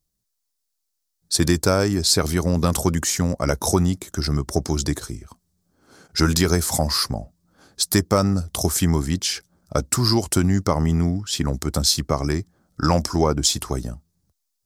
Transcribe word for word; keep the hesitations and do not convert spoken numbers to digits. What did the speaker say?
Ces détails serviront d'introduction à la chronique que je me propose d'écrire. Je le dirai franchement, Stepan Trofimovitch a toujours tenu parmi nous, si l'on peut ainsi parler, l'emploi de citoyen.